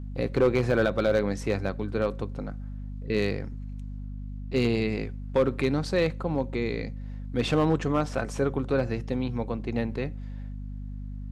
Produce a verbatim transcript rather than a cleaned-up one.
Eh, creo que esa era la palabra que me decías, la cultura autóctona. Eh, eh, porque no sé, es como que me llama mucho más al ser culturas de este mismo continente.